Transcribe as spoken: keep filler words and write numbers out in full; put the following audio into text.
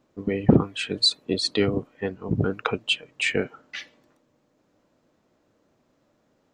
Wave functions is still an open conjecture.